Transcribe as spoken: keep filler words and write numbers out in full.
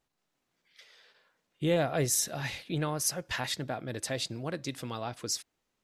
Yeah, I, I, you know, I was so passionate about meditation. What it did for my life was